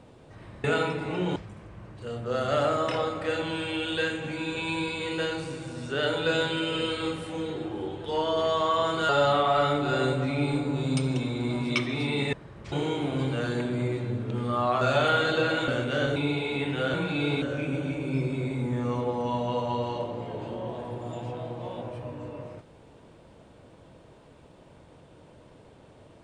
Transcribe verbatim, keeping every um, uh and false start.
تبارك الذي نزل الفرقان عبده ليكون للعالمين نذيرا.